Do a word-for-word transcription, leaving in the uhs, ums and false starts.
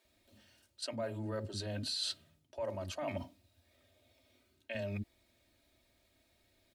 somebody who represents part of my trauma. And